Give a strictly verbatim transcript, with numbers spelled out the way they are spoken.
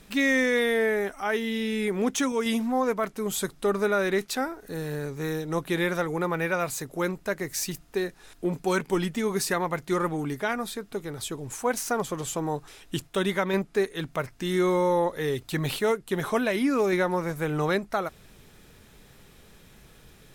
Que hay mucho egoísmo de parte de un sector de la derecha, eh, de no querer de alguna manera darse cuenta que existe un poder político que se llama Partido Republicano, ¿cierto? Que nació con fuerza. Nosotros somos históricamente el partido eh, que mejor, que mejor le ha ido, digamos, desde el noventa a la